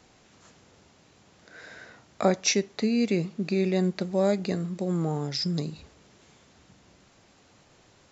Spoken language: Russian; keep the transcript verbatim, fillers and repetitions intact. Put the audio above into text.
а четыре гелендваген бумажный